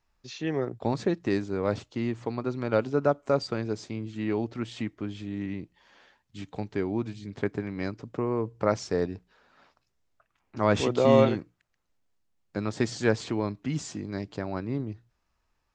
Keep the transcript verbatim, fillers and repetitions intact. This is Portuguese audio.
Assisti, mano. Com certeza, eu acho que foi uma das melhores adaptações, assim, de outros tipos de, de conteúdo, de entretenimento pro, pra série. Eu acho Pô, da hora. que, eu não sei se você já assistiu One Piece, né, que é um anime.